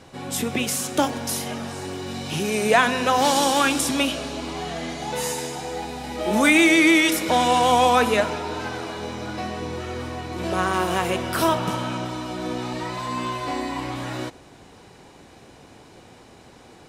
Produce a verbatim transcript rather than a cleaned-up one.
to be stopped. He anoints me with oil. My cup